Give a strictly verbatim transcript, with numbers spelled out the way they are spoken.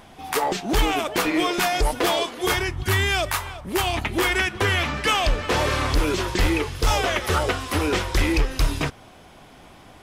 Walk, well let's walk with a dip. Walk with a dip, go. Walk with a dip. Walk with a dip.